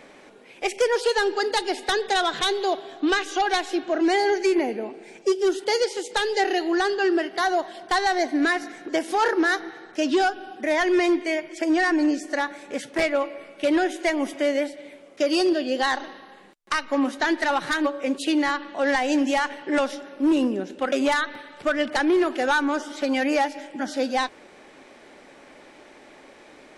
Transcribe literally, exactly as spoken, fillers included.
¿Es que no se dan cuenta que están trabajando más horas y por menos dinero? Y que ustedes están desregulando el mercado cada vez más, de forma que yo realmente, señora ministra, espero que no estén ustedes queriendo llegar a como están trabajando en China o en la India los niños, porque ya por el camino que vamos, señorías, no sé ya.